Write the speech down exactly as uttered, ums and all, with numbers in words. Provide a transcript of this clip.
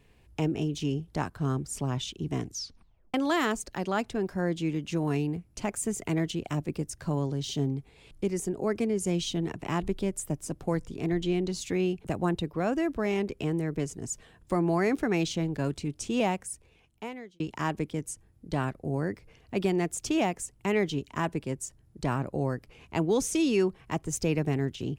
mag.com slash events. And last, I'd like to encourage you to join Texas Energy Advocates Coalition. It is an organization of advocates that support the energy industry that want to grow their brand and their business. For more information, go to t x energy advocates dot org. Again, that's t x energy advocates dot org. And we'll see you at the State of Energy.